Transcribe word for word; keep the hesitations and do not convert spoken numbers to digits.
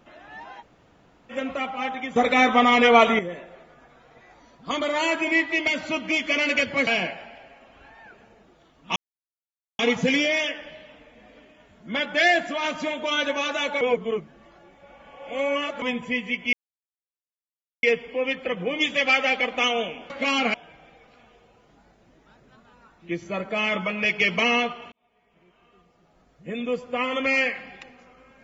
जनता party की सरकार बनाने वाली है। हम राजनीति में शुद्धिकरण के पक्ष हैं और इसलिए मैं देशवासियों को आज वादा करूं, गोविंद सिंह जी की इस पवित्र भूमि से वादा करता हूं सरकार है कि सरकार बनने के बाद हिंदुस्तान में